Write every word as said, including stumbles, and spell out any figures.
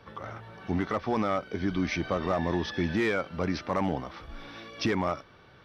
У микрофона ведущий программы «Русская идея» Борис Парамонов. Тема